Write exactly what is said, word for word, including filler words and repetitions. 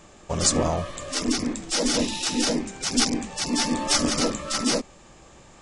one as well.